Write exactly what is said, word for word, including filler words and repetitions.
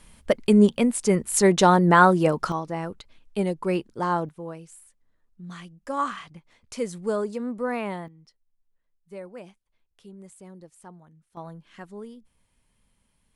But in the instant Sir John Malyoe called out, in a great loud voice, "My God, 'tis William Brand!" Therewith came the sound of someone falling heavily